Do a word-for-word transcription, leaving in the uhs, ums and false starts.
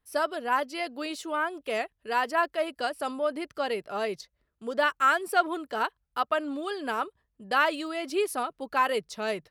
सब राज्य गुइशुआंगकेँ राजा कहि कऽ सम्बोधित करैत अछि, मुदा आनसब हुनका अपन मूल नाम दा युएझीसँ पुकारैत छथि।